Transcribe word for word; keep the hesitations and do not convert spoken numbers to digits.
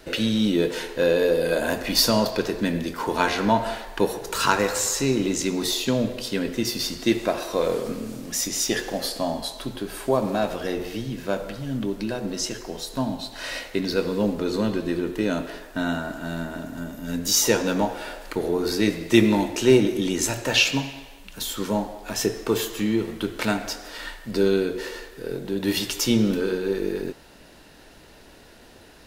Puis euh, impuissance, peut-être même découragement pour traverser les émotions qui ont été suscitées par euh, ces circonstances. Toutefois, ma vraie vie va bien au-delà de mes circonstances. Et nous avons donc besoin de développer un, un, un, un discernement pour oser démanteler les attachements, souvent à cette posture de plainte, de, de, de victime. Euh,